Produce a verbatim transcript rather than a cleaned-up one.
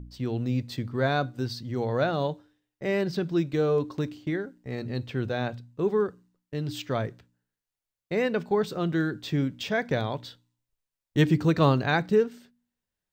So you'll need to grab this U R L and simply go click here and enter that over in Stripe. And of course, under to checkout, if you click on active,